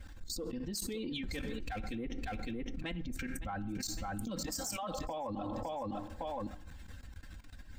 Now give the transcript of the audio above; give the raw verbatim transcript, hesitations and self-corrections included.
So in this way, you can calculate calculate many different values. Values. No, this is not all. All. All.